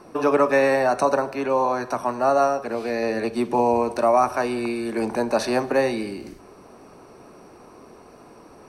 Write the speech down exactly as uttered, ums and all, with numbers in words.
Yo creo que ha estado tranquilo esta jornada, creo que el equipo trabaja y lo intenta siempre y